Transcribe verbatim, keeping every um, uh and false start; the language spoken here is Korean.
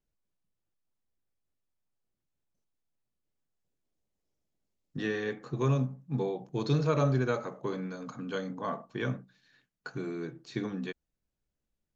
예, 그거는 뭐 모든 사람들이 다 갖고 있는 감정인 것 같고요. 그 지금 이제